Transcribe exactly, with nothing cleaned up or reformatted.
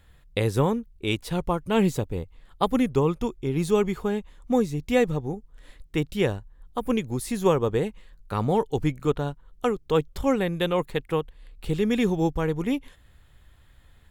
এজন H R partner হিচাপে আপুনি দলটো এৰি যোৱাৰ বিষয়ে মই যেতিয়াই ভাবোঁ তেতিয়া আপুনি গুচি যোৱাৰ বাবে কামৰ অভিজ্ঞতা আৰু তথ্যৰ লেনদেনৰ ক্ষেত্ৰত খেলিমেলি হ'বও পাৰে বুলি